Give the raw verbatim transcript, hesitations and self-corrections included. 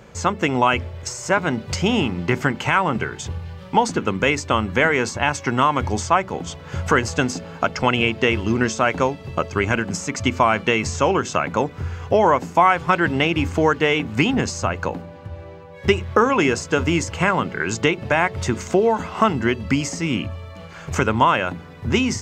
something like seventeen different calendars, most of them based on various astronomical cycles. For instance, a twenty-eight day lunar cycle, a three hundred sixty-five day solar cycle, or a five hundred eighty-four day Venus cycle. The earliest of these calendars date back to four hundred B C. For the Maya, these